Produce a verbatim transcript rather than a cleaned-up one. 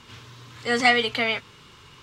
It was heavy to carry it.